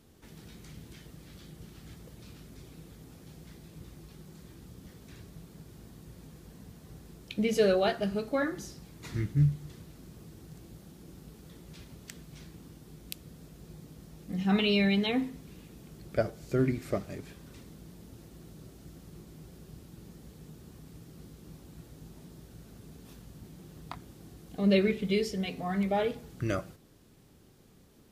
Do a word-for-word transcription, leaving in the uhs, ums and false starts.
These are the what? The hookworms? Mm-hmm. And how many are in there? About thirty-five. Oh, and they reproduce and make more on your body? No.